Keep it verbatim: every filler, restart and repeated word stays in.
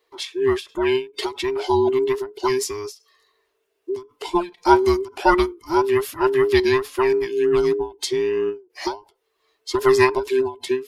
tears screen catching hold in different places. The point of the, the part of, of your of your video frame that you really want to help. So, for example, if you want to